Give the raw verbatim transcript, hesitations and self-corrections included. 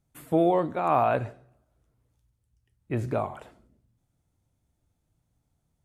For God is God.